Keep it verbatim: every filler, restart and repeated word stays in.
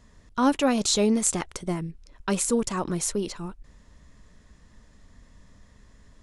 After I had shown the step to them, I sought out my sweetheart.